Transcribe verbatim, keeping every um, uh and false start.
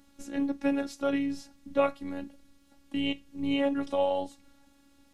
Independent studies document the Neanderthals